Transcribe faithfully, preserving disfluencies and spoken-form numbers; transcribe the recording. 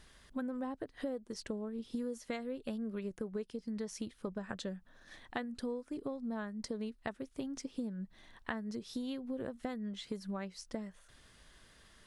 When the rabbit heard the story, he was very angry at the wicked and deceitful badger, and told the old man to leave everything to him, and he would avenge his wife's death.